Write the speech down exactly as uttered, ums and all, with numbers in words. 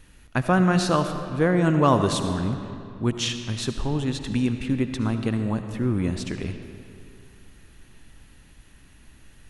I find myself very unwell this morning, which I suppose is to be imputed to my getting wet through yesterday.